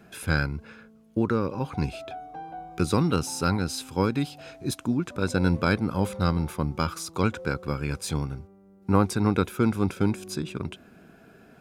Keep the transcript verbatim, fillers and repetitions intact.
Fan oder auch nicht. Besonders sang es freudig ist Gould bei seinen beiden Aufnahmen von Bachs Goldberg-Variationen neunzehnhundertfünfundfünfzig und